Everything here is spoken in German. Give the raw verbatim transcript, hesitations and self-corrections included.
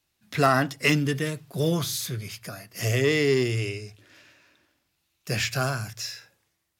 plant Ende der Großzügigkeit. Hey, der Staat